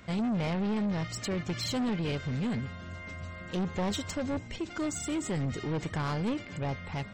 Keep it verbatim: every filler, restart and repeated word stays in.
Merriam-Webster Dictionary에 보면 A vegetable pickle seasoned with garlic, red pepper,